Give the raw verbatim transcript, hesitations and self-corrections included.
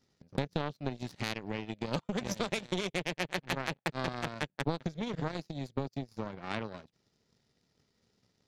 That's awesome that you just had it ready to go. It's yeah. like, yeah. Right. Uh, well, because me and Bryson used both teams to, like, idolize.